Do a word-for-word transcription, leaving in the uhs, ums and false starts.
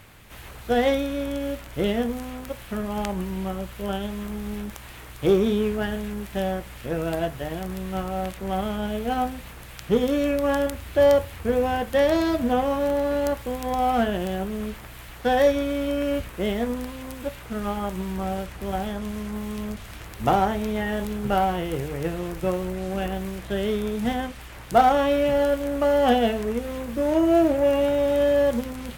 safe in the promised land. He went up to a den of lions. He went up to a den of lions, safe in the promised land. By and by we'll go and see him. By and by we'll go and